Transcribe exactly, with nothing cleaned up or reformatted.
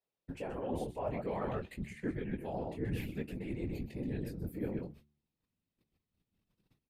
General's bodyguard contributed volunteers for the Canadian contingents in the field.